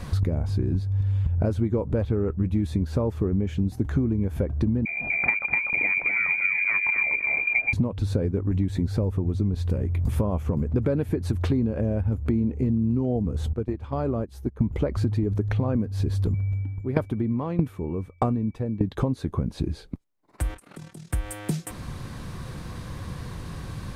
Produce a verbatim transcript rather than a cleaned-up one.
gases. As we got better at reducing sulfur emissions, the cooling effect diminished. It's not to say that reducing sulfur was a mistake, far from it. The benefits of cleaner air have been enormous, but it highlights the complexity of the climate system. We have to be mindful of unintended consequences.